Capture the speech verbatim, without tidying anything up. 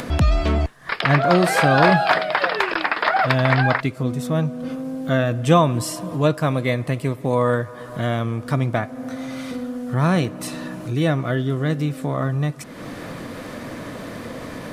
And also, um, what do you call this one? Uh, Joms, welcome again. Thank you for um, coming back. Right, Liam, are you ready for our next?